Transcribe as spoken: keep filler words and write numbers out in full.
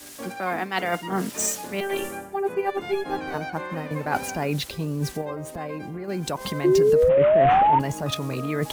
for a matter of months, really. One of the other things I found fascinating about Stage Kings was they really documented the process on their social media accounts.